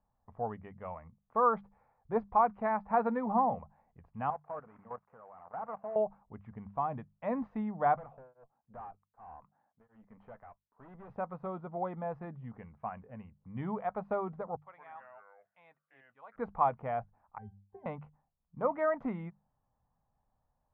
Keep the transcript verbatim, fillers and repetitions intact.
before we get going. First, this podcast has a new home. It's now part of the North Carolina Rabbit Hole, which you can find at n c rabbit hole dot com. There you can check out previous episodes of Oi Message. You can find any new episodes that we're putting out. And if you like this podcast, I think, no guarantees,